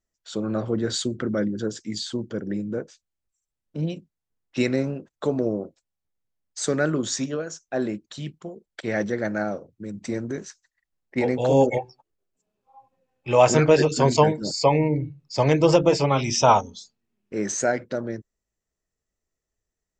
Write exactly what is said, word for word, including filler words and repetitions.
Son unas joyas súper valiosas y súper lindas. Y tienen como, son alusivas al equipo que haya ganado, ¿me entiendes? O, Tienen como o- o lo hacen, una perso- son, son, representación. son, son entonces personalizados. Exactamente.